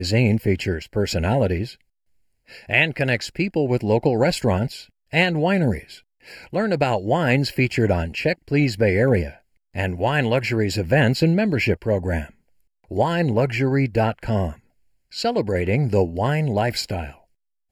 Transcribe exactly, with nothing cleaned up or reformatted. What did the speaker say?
magazine features personalities and connects people with local restaurants and wineries. Learn about wines featured on Check Please Bay Area and Wine Luxuries events and membership program. wine luxury dot com, celebrating the wine lifestyle.